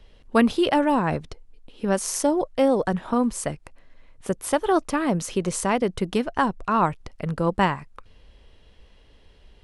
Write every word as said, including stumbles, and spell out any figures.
When he arrived, he was so ill and homesick that several times he decided to give up art and go back.